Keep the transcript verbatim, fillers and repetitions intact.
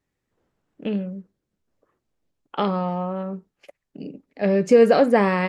Ừ. Ờ, ờ, chưa rõ ràng.